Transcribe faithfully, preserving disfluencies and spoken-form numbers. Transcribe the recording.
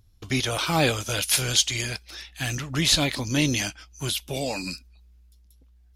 beat Ohio that first year, and Recyclemania was born.